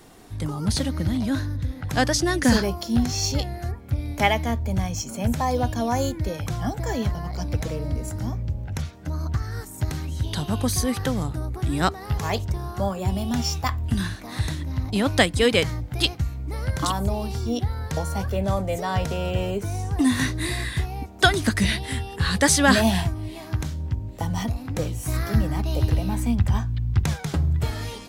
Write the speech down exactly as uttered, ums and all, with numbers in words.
でも面白くないよ。私なんか。それ禁止。からかってないし、先輩は可愛いって何回言えば分かってくれるんですか？タバコ吸う人は嫌。はい、もうやめました。酔った勢いであの日お酒飲んでないです。とにかく私はねえ、黙って好きになってくれませんか？